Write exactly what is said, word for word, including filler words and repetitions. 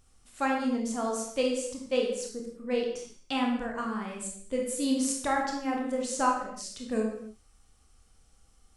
finding themselves face to face with great amber eyes that seemed starting out of their sockets to go